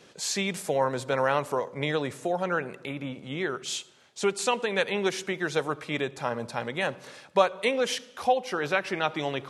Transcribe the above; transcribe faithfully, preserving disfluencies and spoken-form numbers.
seed form has been around for nearly four hundred eighty years. So it's something that English speakers have repeated time and time again. But English culture is actually not the only